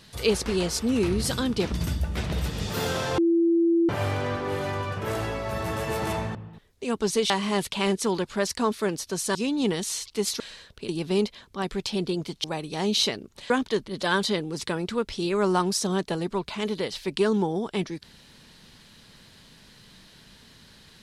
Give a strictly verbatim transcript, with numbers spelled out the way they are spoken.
S B S News, I'm Deborah. The opposition have cancelled a press conference to say unionists disrupted the event by pretending to radiation. Disrupted that Dutton was going to appear alongside the Liberal candidate for Gilmore, Andrew